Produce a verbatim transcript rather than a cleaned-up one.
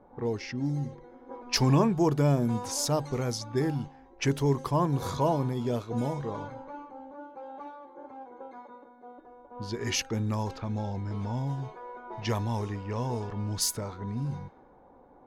راشوب. چنان بردند صبر از دل که ترکان خان یغما را. ز عشق ناتمام ما جمال یار مستغنی.